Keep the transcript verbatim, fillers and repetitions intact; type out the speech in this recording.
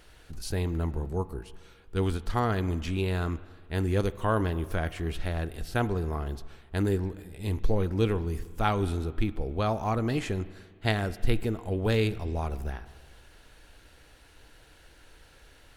the same number of workers. There was a time when G M and the other car manufacturers had assembly lines, and they employed literally thousands of people. Well, automation has taken away a lot of that.